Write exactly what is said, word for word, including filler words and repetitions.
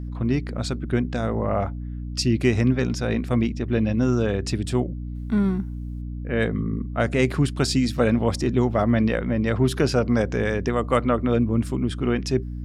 kronik, og så begyndte der jo at tikke henvendelser ind fra medier, blandt andet øh, T V to. Mm. Øhm, og jeg kan ikke huske præcis, hvordan vores dialog var, men jeg, men jeg husker sådan, at øh, det var godt nok noget af en mundfuld. Nu skulle du ind til